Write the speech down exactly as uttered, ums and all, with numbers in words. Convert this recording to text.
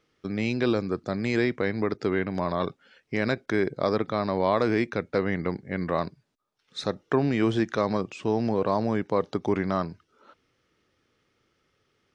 நீங்கள் அந்த தண்ணீரை பயன்படுத்த வேண்டுமானால் எனக்கு அதற்கான வாடகை கட்ட வேண்டும் என்றான். சற்றும் யோசிக்காமல் சோமு ராமுவை பார்த்து கூறினான்,